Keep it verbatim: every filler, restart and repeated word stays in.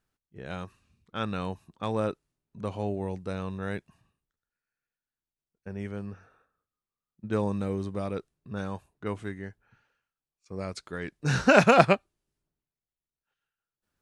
Yeah, I know. I let the whole world down, right? And even Dylan knows about it now. Go figure. So that's great.